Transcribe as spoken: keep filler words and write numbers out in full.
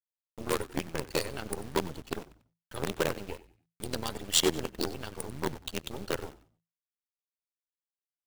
உங்களோட ஃபீட்பேக்கை நாங்கள் ரொம்ப மதிக்கிறோம். கவனிப்படாதீங்க, இந்த மாதிரி விஷயங்களுக்கு நாங்கள் ரொம்ப முக்கியத்துவம் தர்றோம்.